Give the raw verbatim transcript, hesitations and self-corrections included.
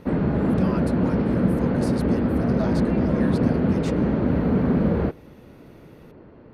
moved on to what their focus has been for the last couple of years now, which